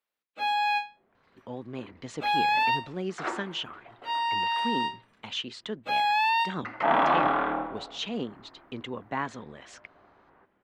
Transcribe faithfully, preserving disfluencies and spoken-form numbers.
The old man disappeared in a blaze of sunshine, and the queen, as she stood there, dumb and terror, was changed into a basilisk.